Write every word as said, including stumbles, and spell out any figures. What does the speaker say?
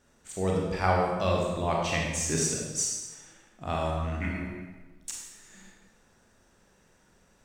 for the power of blockchain systems. Um,